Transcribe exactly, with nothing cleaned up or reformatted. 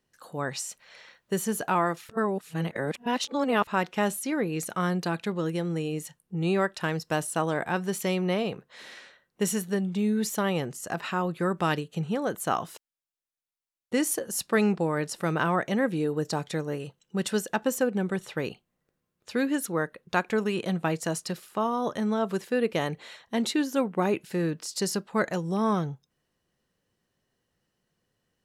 course. This is our International Now podcast series on Doctor William Li's New York Times bestseller of the same name. This is the new science of how your body can heal itself. This springboards from our interview with Doctor Li, which was episode number three. Through his work, Doctor Li invites us to fall in love with food again and choose the right foods to support a long,